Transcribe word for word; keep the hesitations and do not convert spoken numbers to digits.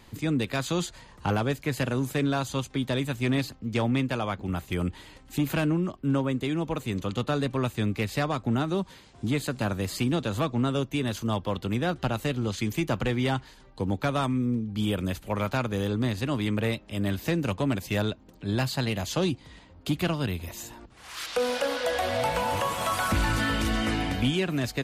de casos, a la vez que se reducen las hospitalizaciones y aumenta la vacunación. Cifran un noventa y uno por ciento el total de población que se ha vacunado, y esta tarde, si no te has vacunado, tienes una oportunidad para hacerlo sin cita previa, como cada viernes por la tarde del mes de noviembre en el centro comercial Las Saleras. Soy Quique Rodríguez. Viernes que